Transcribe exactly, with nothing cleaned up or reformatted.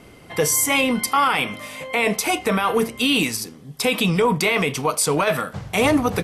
at the same time and take them out with ease, taking no damage whatsoever. And with the